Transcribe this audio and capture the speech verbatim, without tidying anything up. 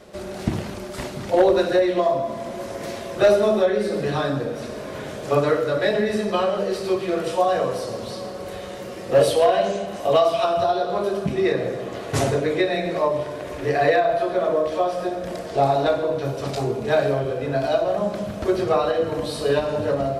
all the day long. That's not the reason behind it. But the, the main reason behind it is to purify ourselves. That's why Allah subhanahu wa ta'ala put it clear at the beginning of the ayat talking about fasting. لَعَلَّكُمْ تَتَّقُونَ يَا أَيُّهَا الَّذِينَ آمَنُوا كُتِبَ عَلَيْكُمُ الصِّيَامُ كَمَا